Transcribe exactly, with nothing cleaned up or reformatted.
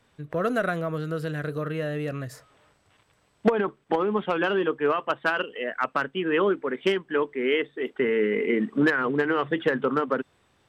¿Por dónde arrancamos entonces la recorrida de viernes? Bueno, podemos hablar de lo que va a pasar eh, a partir de hoy, por ejemplo, que es este, el, una, una nueva fecha del torneo